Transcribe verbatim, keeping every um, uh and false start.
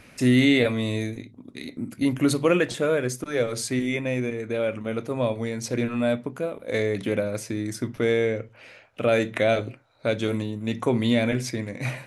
Sí, a mí, i- incluso por el hecho de haber estudiado cine y de, de habérmelo tomado muy en serio en una época, eh, yo era así súper radical. O sea, yo ni, ni comía en el cine.